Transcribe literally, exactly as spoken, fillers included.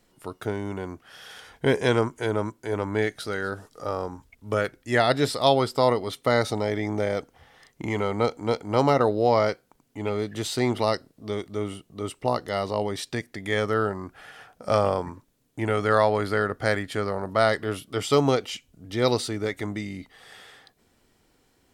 for coon and in a in a in a mix there. Um, but yeah, I just always thought it was fascinating that, you know, no no, no matter what, you know, it just seems like the, those those Plott guys always stick together, and um, you know, they're always there to pat each other on the back. There's there's so much jealousy that can be